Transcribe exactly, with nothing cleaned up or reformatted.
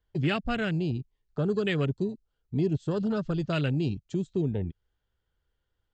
వ్యాపారాన్ని కనుగొనే వరకు మీరు శోధన ఫలితాలన్నీ చూస్తూ ఉండండి.